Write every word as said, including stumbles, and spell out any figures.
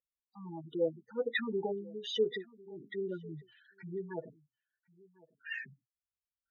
哦，对，他的唱功是这样，真的是很厉害的，很厉害的。是。